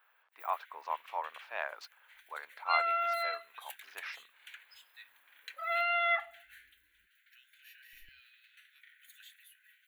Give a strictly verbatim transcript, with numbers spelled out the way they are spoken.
The articles on foreign affairs were entirely his own composition.